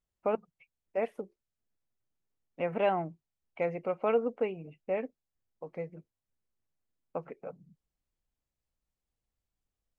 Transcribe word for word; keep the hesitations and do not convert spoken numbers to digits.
Fora do país, certo? É verão. Queres ir para fora do país, certo? Ou queres ir... ok,